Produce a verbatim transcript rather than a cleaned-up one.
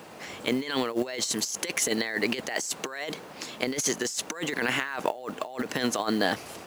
And then I'm going to wedge some sticks in there to get that spread. And this is the spread you're going to have. All, all depends on the